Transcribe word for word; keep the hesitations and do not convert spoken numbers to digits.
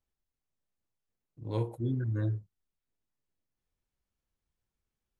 Loucura, né?